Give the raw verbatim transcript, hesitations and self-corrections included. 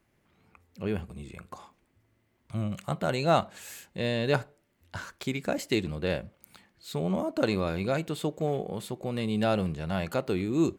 よんひゃくにじゅうえんか、うん、あたりが、えー、で切り返しているので、そのあたりは意外と底、底値になるんじゃないかという